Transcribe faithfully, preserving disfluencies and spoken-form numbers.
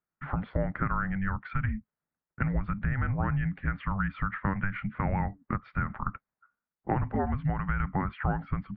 from Sloan Kettering in New York City, and was a Damon Runyon Cancer Research Foundation Fellow at Stanford. Anupam is motivated by a strong sense of